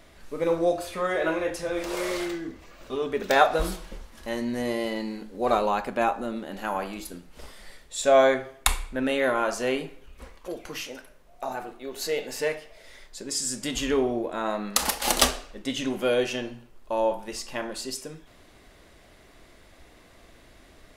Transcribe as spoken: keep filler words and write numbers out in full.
we're going to walk through and I'm going to tell you a little bit about them and then what I like about them and how I use them. So Mamiya R Z, oh push in, I'll have a, you'll see it in a sec. So this is a digital, um, a digital version of this camera system.